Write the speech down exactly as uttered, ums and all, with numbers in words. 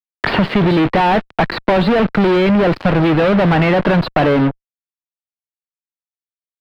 Accessibilitat exposi el client i el servidor de manera transparent.